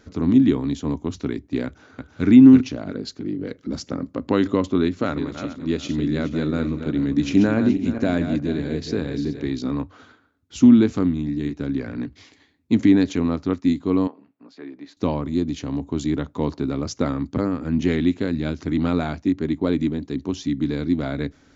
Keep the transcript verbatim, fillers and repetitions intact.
quattro milioni sono costretti a rinunciare, scrive La Stampa. Poi il costo dei farmaci, dieci miliardi all'anno per i medicinali, i tagli delle A S L pesano sulle famiglie italiane. Infine c'è un altro articolo, una serie di storie, diciamo così, raccolte dalla Stampa. Angelica, gli altri malati per i quali diventa impossibile arrivare